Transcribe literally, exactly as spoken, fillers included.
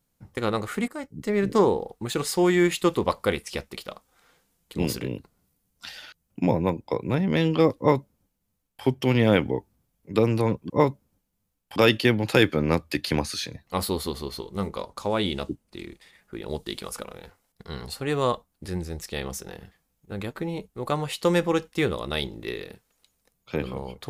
てかなんか振り返ってみるとむしろそういう人とばっかり付き合ってきた気もする。うんうん、まあなんか内面があ本当に合えばだんだんあ外見もタイプになってきますしね。あ、そうそうそうそう。なんか可愛いなっていうふうに思っていきますからね。うん、それは全然付き合いますね。逆に僕はあんま一目惚れっていうのがないんで、はいはいはい、